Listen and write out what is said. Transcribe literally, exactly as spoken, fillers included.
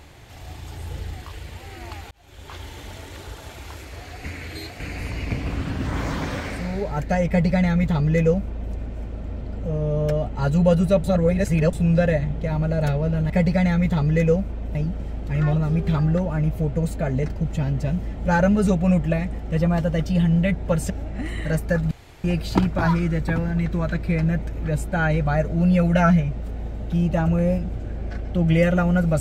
आता एका ठिकाणी आम्ही थांबलेलो. आजूबाजूचा सर्व सीडप सुंदर आहे की आम्हाला राहावं नाही. एका ठिकाणी आम्ही थांबलेलो नाही आणि म्हणून आम्ही थांबलो आणि फोटोज काढलेत खूप छान छान. प्रारंभ झोपून उठलाय त्याच्यामुळे आता त्याची हंड्रेड पर्सेंट रस्त्यात एक शीप आहे ज्याच्याने तो आता खेळण्यात व्यस्त आहे. बाहेर ऊन एवढं आहे की त्यामुळे तो ग्लेअर लावूनच बस